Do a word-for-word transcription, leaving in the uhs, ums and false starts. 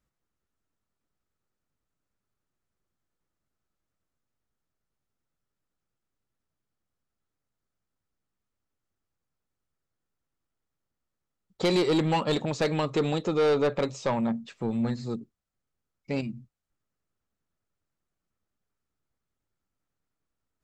Que ele, ele, mon- ele consegue manter muito da, da tradição, né? Tipo, muito. Sim.